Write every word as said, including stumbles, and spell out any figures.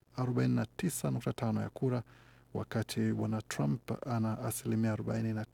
arobaini na tisa nukta tano ya kura, wakati bwana Trump ana asilimia arobaini na